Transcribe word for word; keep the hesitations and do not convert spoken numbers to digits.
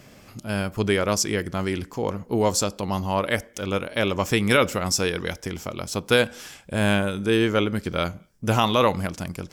eh, på deras egna villkor. Oavsett om man har ett eller elva fingrar, tror jag han säger vid ett tillfälle. Så att det, eh, det är ju väldigt mycket det det handlar om helt enkelt.